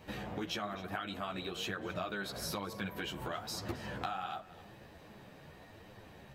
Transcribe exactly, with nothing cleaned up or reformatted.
with John, with Howdy Honda. You'll share it with others because it's always beneficial for us. Uh,